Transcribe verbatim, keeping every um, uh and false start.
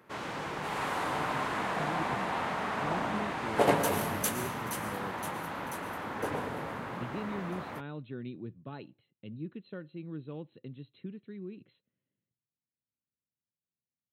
Begin your new smile journey with Byte, and you could start seeing results in just two to three weeks.